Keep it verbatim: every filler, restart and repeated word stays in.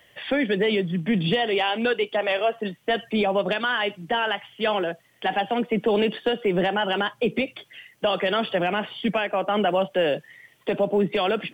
Feu, je veux dire, il y a du budget, là. Il y en a des caméras sur le set, puis on va vraiment être dans l'action, là. La façon que c'est tourné, tout ça, c'est vraiment, vraiment épique. Donc, non, j'étais vraiment super contente d'avoir cette, cette proposition-là. Puis